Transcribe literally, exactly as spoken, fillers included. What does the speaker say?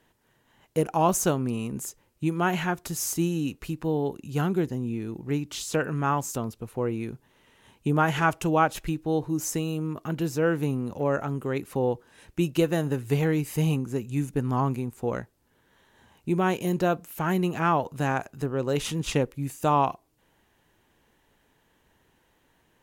It also means you might have to see people younger than you reach certain milestones before you. You might have to watch people who seem undeserving or ungrateful be given the very things that you've been longing for. You might end up finding out that the relationship you thought